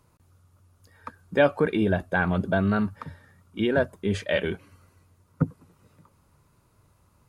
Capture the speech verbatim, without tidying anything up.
De akkor élet támad bennem, élet és erő.